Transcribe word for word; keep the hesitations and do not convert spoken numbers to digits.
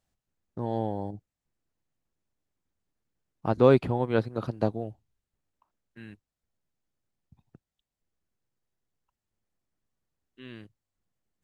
어, 아, 너의 경험이라 생각한다고? 음, 음.